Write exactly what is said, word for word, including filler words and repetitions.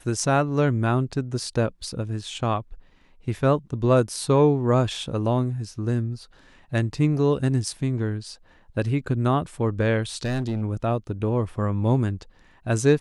The saddler mounted the steps of his shop. He felt the blood so rush along his limbs and tingle in his fingers that he could not forbear standing without the door for a moment, as if